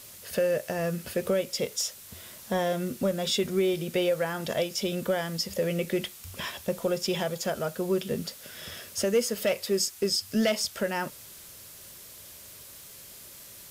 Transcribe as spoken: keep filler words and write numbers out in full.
for, um, for great tits, um, when they should really be around eighteen grams if they're in a good quality habitat like a woodland. So this effect was, is less pronounced.